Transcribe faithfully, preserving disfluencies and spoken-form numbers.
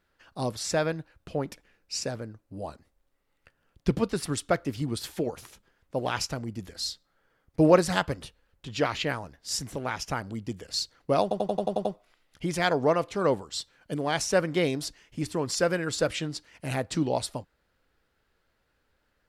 of seven point seven one. To put this in perspective, he was fourth the last time we did this. But what has happened to Josh Allen since the last time we did this? Well, he's had a run of turnovers. In the last seven games, he's thrown seven interceptions and had two lost fumbles.